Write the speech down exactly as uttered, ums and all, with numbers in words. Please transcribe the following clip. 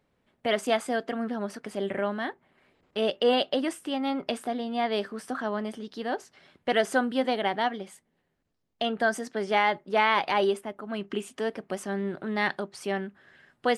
pero sí hace otro muy famoso que es el Roma. Eh, eh, ellos tienen esta línea de justo jabones líquidos, pero son biodegradables. Entonces, pues ya, ya ahí está como implícito de que pues son una opción, pues